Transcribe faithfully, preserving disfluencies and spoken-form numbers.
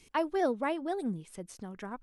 I will right willingly, said Snowdrop.